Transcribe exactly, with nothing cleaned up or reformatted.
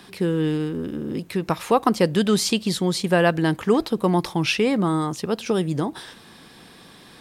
Que, et que parfois, quand il y a deux dossiers qui sont aussi valables l'un que l'autre, comment trancher, ben, c'est pas toujours évident.